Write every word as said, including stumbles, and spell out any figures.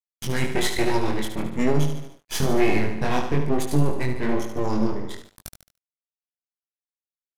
naipes que daban esparcidos sobre el zarape puesto entre los jugadores.